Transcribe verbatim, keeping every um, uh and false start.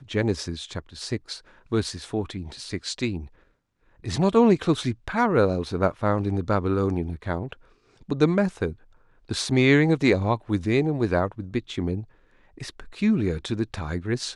Genesis chapter six, verses fourteen to sixteen, is not only closely parallel to that found in the Babylonian account, but the method, the smearing of the ark within and without with bitumen, is peculiar to the Tigris